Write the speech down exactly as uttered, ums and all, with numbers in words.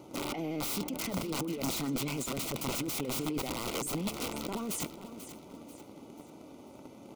آه فيك تخبريهولي مشان نجهز غرفة الضيوف لجولي ده بعد إذنك؟ طبعا